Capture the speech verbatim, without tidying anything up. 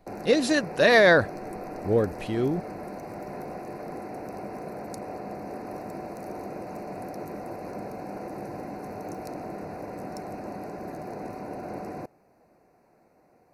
Is it there? Roared Pew.